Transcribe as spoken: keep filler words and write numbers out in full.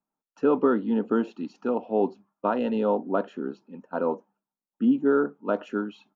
Tilburg University still holds biennial lectures entitled Beeger Lectures